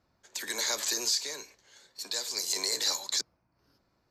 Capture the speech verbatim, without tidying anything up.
They're going to have thin skin. And definitely you need help.